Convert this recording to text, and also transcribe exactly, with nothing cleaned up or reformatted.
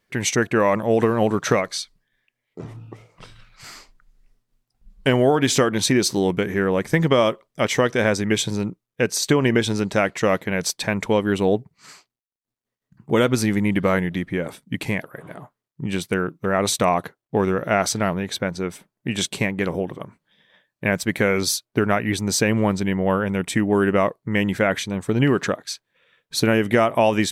and stricter on older and older trucks. And we're already starting to see this a little bit here. Like, think about a truck that has emissions, and it's still an emissions intact truck, and it's ten, twelve years old. What happens if you need to buy a new D P F? You can't right now. You just they're they're out of stock, or they're asinine expensive. You just can't get a hold of them, and it's because they're not using the same ones anymore, and they're too worried about manufacturing them for the newer trucks. So now you've got all these